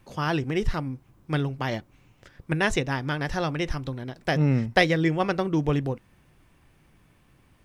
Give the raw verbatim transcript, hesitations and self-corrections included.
คว้าหรือไม่ได้ทำมันลงไปอ่ะมันน่าเสียดายมากนะถ้าเราไม่ได้ทำตรงนั้นนะแต่แต่อย่าลืมว่ามันต้องดูบริบท